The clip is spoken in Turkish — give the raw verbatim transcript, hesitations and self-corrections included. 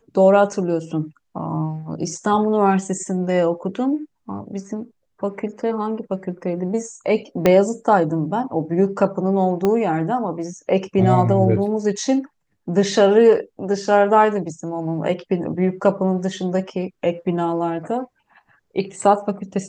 Doğru hatırlıyorsun. Aa, İstanbul Üniversitesi'nde okudum. Aa, bizim fakülte hangi fakülteydi? Biz ek Beyazıt'taydım ben. O büyük kapının olduğu yerde ama biz ek Ha, binada evet. olduğumuz için dışarı dışarıdaydı bizim onun ek bin- büyük kapının dışındaki ek binalarda. İktisat Fakültesi